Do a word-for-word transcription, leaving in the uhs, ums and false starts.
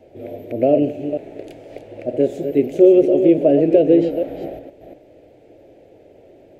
Und dann hat es den Service auf jeden Fall hinter sich.